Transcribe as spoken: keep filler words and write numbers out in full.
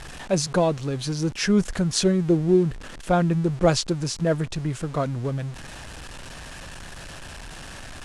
as God lives, is the truth concerning the wound found in the breast of this never-to-be-forgotten woman.